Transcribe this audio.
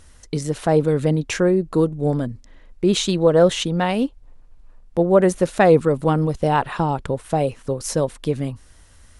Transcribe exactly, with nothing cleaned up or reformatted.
is the favour of any true, good woman, be she what else she may? Or what is the favour of one without heart or faith or self-giving?